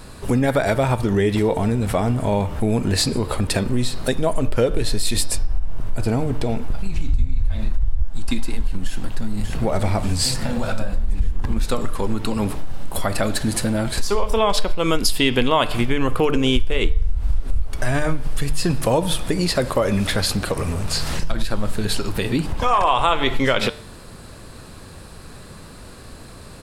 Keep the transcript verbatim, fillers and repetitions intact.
We never ever have the radio on in the van, or we won't listen to our contemporaries. Like, not on purpose, it's just, I don't know, we don't. I think if you do, you kind of, you do take influence from it, don't you? Whatever happens. Kind of whatever. When we start recording, we don't know quite how it's going to turn out. So what have the last couple of months for you been like? Have you been recording the E P? Um, bits and bobs. Biggie's had quite an interesting couple of months. I just had my first little baby. Oh, have you? Congratulations.